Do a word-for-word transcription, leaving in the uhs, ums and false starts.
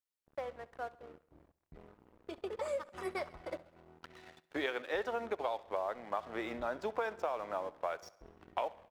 Für Ihren älteren Gebrauchtwagen machen wir Ihnen einen super Entzahlungnahmepreis. Auch